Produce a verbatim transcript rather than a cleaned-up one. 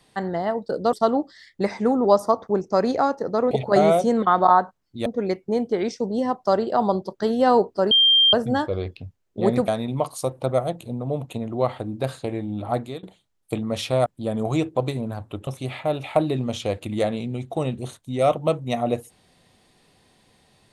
ما، وتقدروا توصلوا لحلول وسط، والطريقة تقدروا تبقوا يبقى كويسين مع بعض، يعني انتوا الاتنين تعيشوا بيها بطريقة منطقية وبطريقة فهمت موازنة عليك. يعني وتبقوا. يعني المقصد تبعك انه ممكن الواحد يدخل العقل في المشاعر، يعني وهي الطبيعي انها بتكون في حل حل المشاكل، يعني انه يكون الاختيار مبني على